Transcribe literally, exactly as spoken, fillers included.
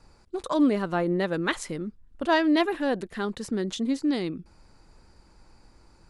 Not only have I never met him, but I have never heard the Countess mention his name.